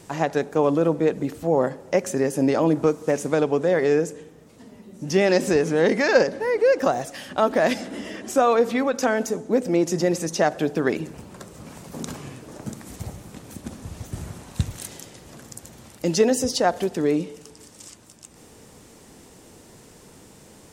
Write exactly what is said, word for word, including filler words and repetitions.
I had to go a little bit before Exodus, and the only book that's available there is Genesis. Very good. Very good, class. Okay. So if you would turn to with me to Genesis chapter three. In Genesis chapter three,